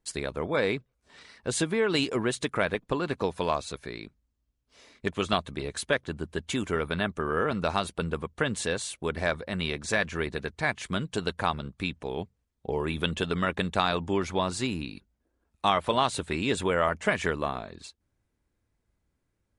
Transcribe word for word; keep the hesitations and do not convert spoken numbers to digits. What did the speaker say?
It's the other way, a severely aristocratic political philosophy. It was not to be expected that the tutor of an emperor and the husband of a princess would have any exaggerated attachment to the common people, or even to the mercantile bourgeoisie. Our philosophy is where our treasure lies.